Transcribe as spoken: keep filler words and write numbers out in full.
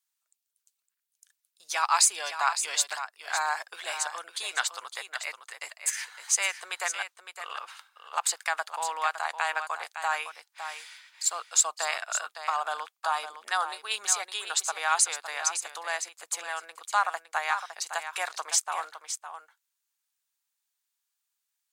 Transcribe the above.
ja asioita, ja asioita joista, joista ää, yleisö on yleisö kiinnostunut. On kiinnostunut et, et, et, et, se, että miten, se, että miten lapset käyvät koulua tai päiväkodit tai, tai so, sote-palvelut, tai ne on niinku ihmisiä kiinnostavia asioita, ja siitä tulee sitten, että sille on niinku tarvetta ja, ja sitä kertomista on.